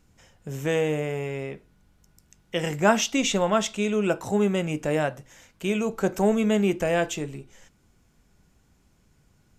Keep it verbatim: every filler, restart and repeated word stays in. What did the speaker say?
והרגשתי שממש כאילו לקחו ממני את היד, כאילו קטעו ממני את היד שלי.